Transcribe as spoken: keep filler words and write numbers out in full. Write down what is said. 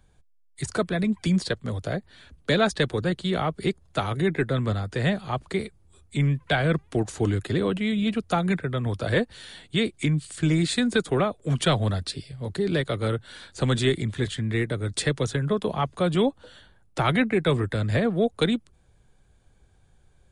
इसका प्लानिंग तीन स्टेप में होता है। पहला स्टेप होता है कि आप एक टारगेट रिटर्न बनाते हैं आपके इंटायर पोर्टफोलियो के लिए, और जो ये जो टारगेट रिटर्न होता है ये इन्फ्लेशन से थोड़ा ऊंचा होना चाहिए। ओके, लाइक अगर समझिए इन्फ्लेशन रेट अगर छः परसेंट हो तो आपका जो टारगेट रेट ऑफ रिटर्न है वो करीब